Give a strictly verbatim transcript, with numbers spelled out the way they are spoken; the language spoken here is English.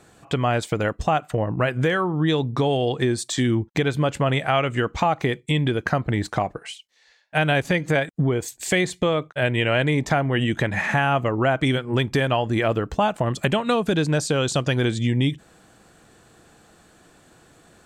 optimize for their platform, right? Their real goal is to get as much money out of your pocket into the company's coffers. And I think that with Facebook and, you know, any time where you can have a rep, even LinkedIn, all the other platforms, I don't know if it is necessarily something that is unique